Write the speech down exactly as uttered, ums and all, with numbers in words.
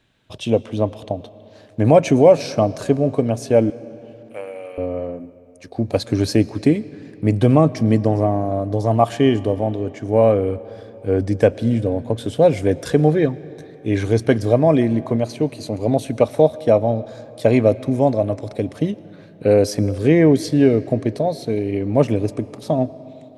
Partie la plus importante. Mais moi, tu vois, je suis un très bon commercial, euh, du coup, parce que je sais écouter. Mais demain, tu me mets dans un, dans un marché, je dois vendre, tu vois, euh, euh, des tapis, je dois vendre quoi que ce soit, je vais être très mauvais, hein. Et je respecte vraiment les, les commerciaux qui sont vraiment super forts, qui, avant, qui arrivent à tout vendre à n'importe quel prix. Euh, c'est une vraie aussi euh, compétence et moi, je les respecte pour ça, hein.